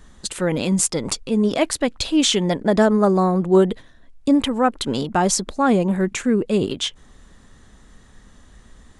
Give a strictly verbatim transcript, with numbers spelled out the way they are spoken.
for an instant in the expectation that Madame Lalande would interrupt me by supplying her true age.